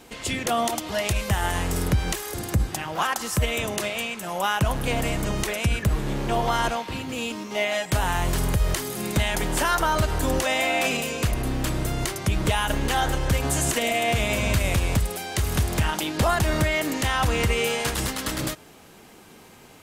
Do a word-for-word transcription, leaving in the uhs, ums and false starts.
You don't play nice. Now I just stay away. No, I don't get in the way. No, you know I don't be needing advice. And every time I look away, you got another thing to say. Got me wondering how it is